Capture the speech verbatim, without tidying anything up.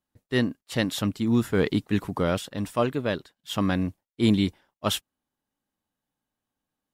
den tjans, som de udfører, ikke vil kunne gøres af en folkevalgt, som man egentlig også